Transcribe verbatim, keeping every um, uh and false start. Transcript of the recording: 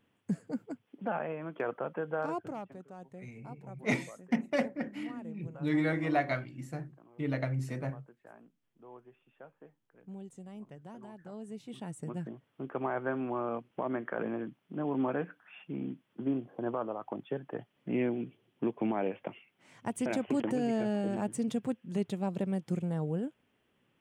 Da, e nu chiar toate, dar... Aproape toate. Okay. Aproape toate. Mare până. Eu cred că e la camisă. E la camiseta. douăzeci și șase, cred. Mulți înainte, da, da, douăzeci și șase, da. Încă mai avem uh, oameni care ne, ne urmăresc și vin să ne vadă la concerte. E un lucru mare ăsta. Ați început, uh, ați început de ceva vreme turneul?